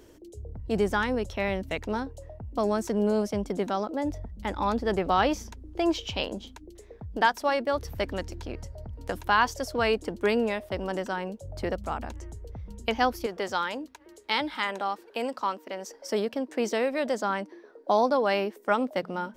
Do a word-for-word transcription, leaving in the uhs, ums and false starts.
You design with care in Figma, but once it moves into development and onto the device, things change. That's why I built Figma to Qt, the fastest way to bring your Figma design to the product. It helps you design and hand off in confidence so you can preserve your design all the way from Figma